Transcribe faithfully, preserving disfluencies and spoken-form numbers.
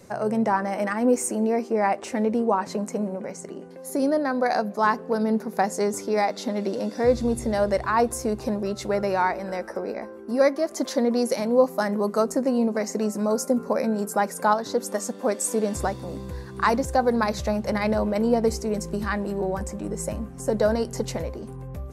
Ogundana, and I'm a senior here at Trinity Washington University. Seeing the number of Black women professors here at Trinity encouraged me to know that I too can reach where they are in their career. Your gift to Trinity's annual fund will go to the university's most important needs, like scholarships that support students like me. I discovered my strength, and I know many other students behind me will want to do the same. So donate to Trinity.